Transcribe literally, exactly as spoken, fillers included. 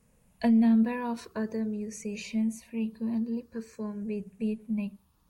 A number of other musicians frequently perform with Beatnik.